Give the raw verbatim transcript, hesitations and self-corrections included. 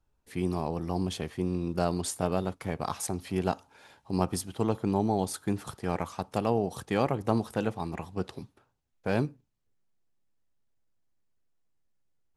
فينا او اللي هم شايفين ده مستقبلك هيبقى احسن فيه، لا، هما بيثبتوا لك ان هما واثقين في اختيارك حتى لو اختيارك ده مختلف عن رغبتهم. فاهم؟